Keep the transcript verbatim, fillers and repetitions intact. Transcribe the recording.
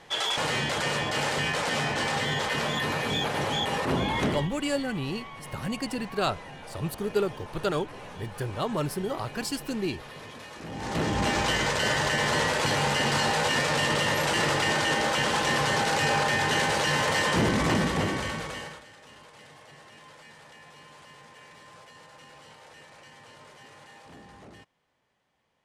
కంబోడియాలోని స్థానిక చరిత్ర, సంస్కృతుల గొప్పతనం నిజంగా మనసును ఆకర్షిస్తుంది.